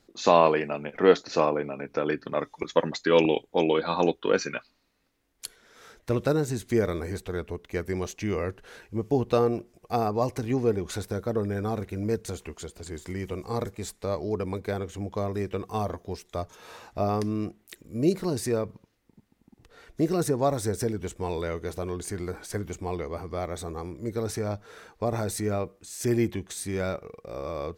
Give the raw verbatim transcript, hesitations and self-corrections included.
saaliina, niin, ryöstösaaliina, niin tämä liitonarkku olisi varmasti ollut, ollut ihan haluttu esine. Täällä on tänään siis vieraana historiatutkija Timo Stewart, ja me puhutaan ää, Walter Juveliuksesta ja kadonneen arkin metsästyksestä, siis liiton arkista, uudemman käännöksen mukaan liiton arkusta. Ähm, minkälaisia, minkälaisia varhaisia selitysmalleja oikeastaan oli sille, selitysmalli on vähän väärä sana, minkälaisia varhaisia selityksiä ää,